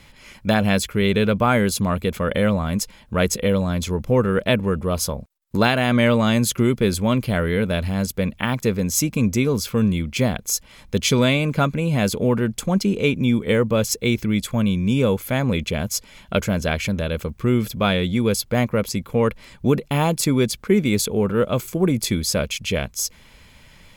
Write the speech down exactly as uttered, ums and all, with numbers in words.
That has created a buyer's market for airlines, writes airlines reporter Edward Russell. LATAM Airlines Group is one carrier that has been active in seeking deals for new jets. The Chilean company has ordered twenty-eight new Airbus A three twenty neo family jets, a transaction that, if approved by a U S bankruptcy court, would add to its previous order of forty-two such jets.